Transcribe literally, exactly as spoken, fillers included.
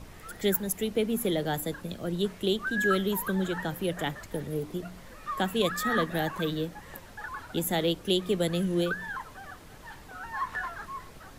Christmas tree पे भी इसे लगा सकते हैं। और ये क्ले की ज्वेलरीज तो मुझे काफ़ी अट्रैक्ट कर रही थी, काफ़ी अच्छा लग रहा था। ये ये सारे क्ले के बने हुए